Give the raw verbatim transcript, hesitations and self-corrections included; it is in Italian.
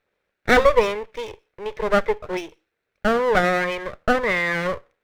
Alle venti mi trovate qui, online, on air,